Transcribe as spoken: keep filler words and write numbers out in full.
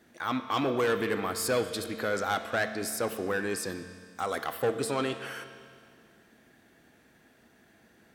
I'm, I'm aware of it in myself just because I practice self-awareness and I like I focus on it.